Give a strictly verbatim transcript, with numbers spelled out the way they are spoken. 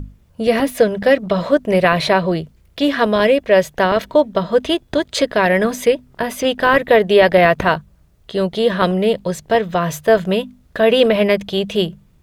यह सुनकर बहुत निराशा हुई कि हमारे प्रस्ताव को बहुत ही तुच्छ कारणों से अस्वीकार कर दिया गया था, क्योंकि हमने उस पर वास्तव में कड़ी मेहनत की थी।